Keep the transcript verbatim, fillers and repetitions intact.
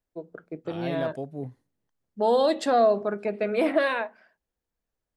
porque Ay, la tenía Popu. mucho, porque tenía